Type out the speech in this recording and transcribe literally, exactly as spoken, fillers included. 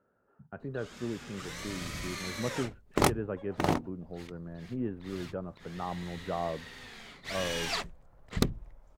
I think that's really changed the series, dude. And as much as shit as I give him Budenholzer, man, he has really done a phenomenal job of